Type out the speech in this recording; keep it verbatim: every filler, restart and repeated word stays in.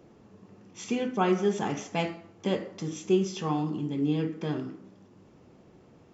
steel prices are expected to stay strong in the near term